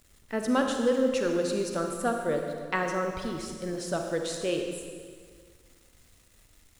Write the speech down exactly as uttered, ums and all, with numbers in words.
as much literature was used on suffrage as on peace in the suffrage states.